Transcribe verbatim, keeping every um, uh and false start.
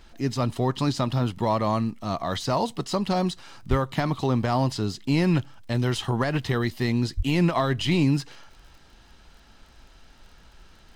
It's unfortunately sometimes brought on uh, ourselves, but sometimes there are chemical imbalances in, and there's hereditary things in our genes